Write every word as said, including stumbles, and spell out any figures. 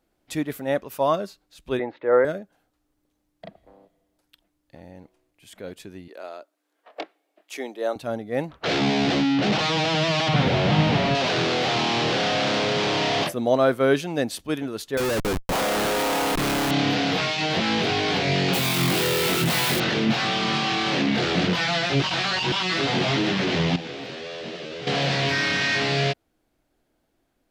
two different amplifiers, split in stereo. And just go to the uh, tune down tone again. It's the mono version, then split into the stereo version.